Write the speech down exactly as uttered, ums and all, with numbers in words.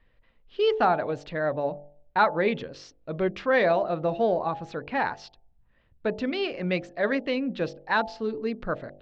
He thought it was terrible, outrageous, a betrayal of the whole officer caste. But to me, it makes everything just absolutely perfect.